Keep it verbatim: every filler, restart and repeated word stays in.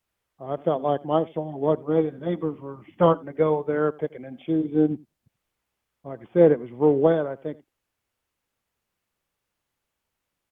I felt like my soil wasn't ready. The neighbors were starting to go there, picking and choosing. Like I said, it was real wet. I think